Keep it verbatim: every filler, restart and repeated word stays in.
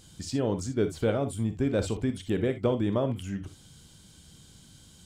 Ici, on dit de différentes unités de la Sûreté du Québec, dont des membres du